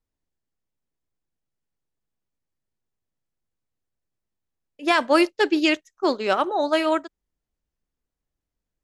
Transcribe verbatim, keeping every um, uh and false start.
Ya boyutta bir yırtık oluyor ama olay orada